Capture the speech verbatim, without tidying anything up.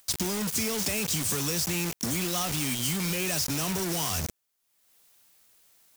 Spoonfield, thank you for listening. We love you. You made us number one.